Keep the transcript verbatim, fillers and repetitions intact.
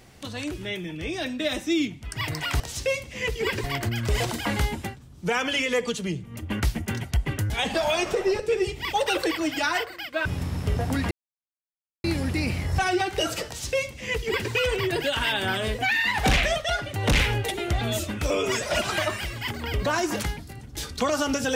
तो सही। नहीं नहीं नहीं, अंडे ऐसी। फैमिली के लिए कुछ भी। उधर फेंको यार, उल्टी उल्टी यार, गाइस थोड़ा सा अंदर चले।